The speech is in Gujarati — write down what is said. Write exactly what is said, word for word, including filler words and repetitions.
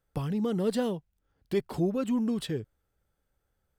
પાણીમાં ન જાઓ. તે ખૂબ જ ઊંડું છે!